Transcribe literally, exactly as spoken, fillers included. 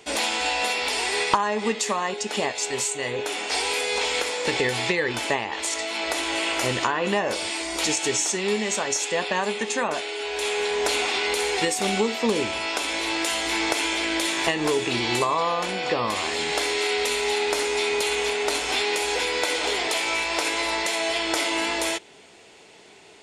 I would try to catch this snake, but they're very fast. And I know, just as soon as I step out of the truck, this one will flee and will be long gone.